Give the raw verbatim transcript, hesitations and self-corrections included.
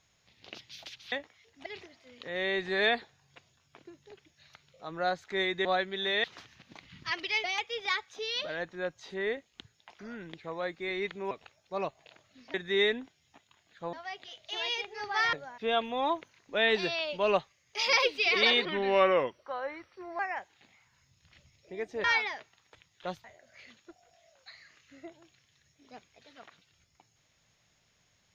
এই যে আমরা আজকে ঈদে সবাই মিলে আমি বেড়াতে যাচ্ছি বেড়াতে যাচ্ছি হুম সবাইকে ঈদ মুবারক বলো এর দিন সবাইকে ঈদ মুবারক আম্মু এই যে বলো ঈদ মুবারক ঈদ মুবারক ঠিক আছে